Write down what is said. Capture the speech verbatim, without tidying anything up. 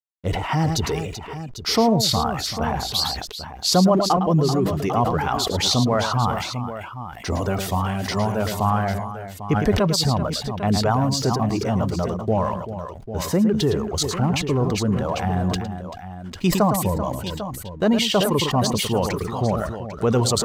It had to be. Troll-sized, perhaps. Someone up on the roof of the Opera House or somewhere high. Draw their fire, draw their fire. He picked up his helmet and balanced it on the end of another quarrel. The thing to do was crouch below the window and... He thought for a moment. Then he shuffled across the floor to the corner, where there was a